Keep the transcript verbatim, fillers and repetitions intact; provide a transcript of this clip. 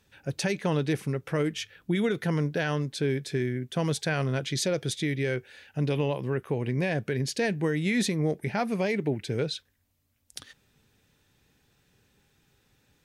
a take on a different approach. We would have come down to, to Thomastown and actually set up a studio and done a lot of the recording there. But instead, we're using what we have available to us.